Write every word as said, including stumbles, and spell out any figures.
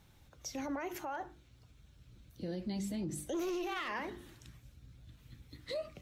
It's not my fault. You like nice things. Yeah.